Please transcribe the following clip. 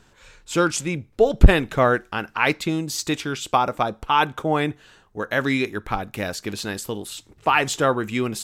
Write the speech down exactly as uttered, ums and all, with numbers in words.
Search the Bullpen Cart on iTunes, Stitcher, Spotify, Podcoin, wherever you get your podcasts. Give us a nice little five-star review and a